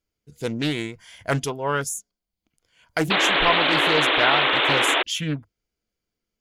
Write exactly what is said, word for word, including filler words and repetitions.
than me. And Dolores, I think she probably feels bad because she